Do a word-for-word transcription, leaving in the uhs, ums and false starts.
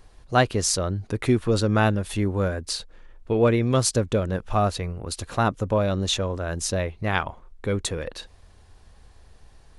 Like his son, the Cooper was a man of few words, but what he must have done at parting was to clap the boy on the shoulder and say, "Now, go to it."